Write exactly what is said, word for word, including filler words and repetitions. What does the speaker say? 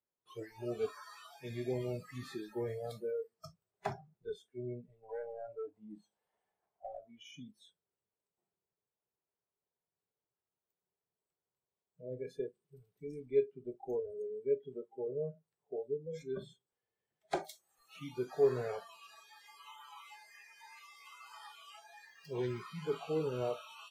So remove it, and you don't want pieces going under the screen and running under these uh, these sheets. And like I said, until you get to the corner, when you get to the corner, hold it like this, feed the corner up. And when you feed the corner up,